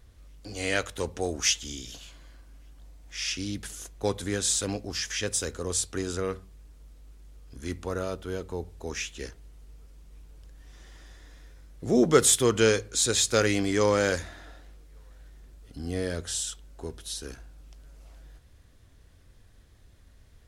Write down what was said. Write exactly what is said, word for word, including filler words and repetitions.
Nějak to pouští. Šíp v kotvě se mu už všecek rozplizl. Vypadá to jako koště. Vůbec to jde se starým Joe nějak z kopce.